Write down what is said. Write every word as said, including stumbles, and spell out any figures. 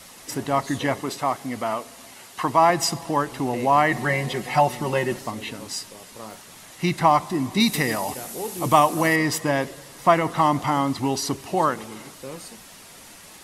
that Doctor Jeff was talking about provides support to a wide range of health-related functions. He talked in detail about ways that phytocompounds will support